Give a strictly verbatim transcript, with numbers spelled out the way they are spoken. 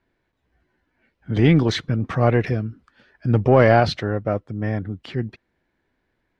The Englishman prodded him, and the boy asked her about the man who cured people.